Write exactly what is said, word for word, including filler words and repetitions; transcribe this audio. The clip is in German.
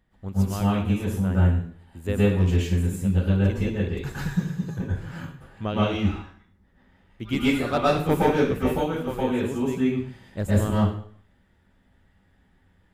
Und, und zwar ging es um ein sehr, sehr wunderschönes Cinderella-Tinder-Date. Marie. Wie geht es? Aber warte, bevor wir, bevor wir, bevor wir jetzt loslegen, erstmal